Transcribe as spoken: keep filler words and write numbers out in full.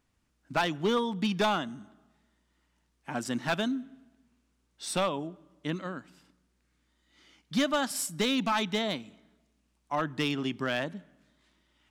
Thy will be done, as in heaven, so in earth. Give us day by day our daily bread,